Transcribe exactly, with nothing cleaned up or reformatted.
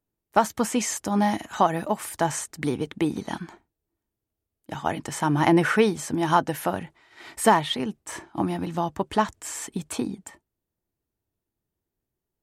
Fast på sistone har det oftast blivit bilen. Jag har inte samma energi som jag hade förr, särskilt om jag vill vara på plats i tid.